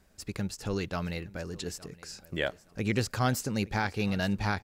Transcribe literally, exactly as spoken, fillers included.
becomes totally dominated by logistics. Yeah. Like you're just constantly packing and unpacking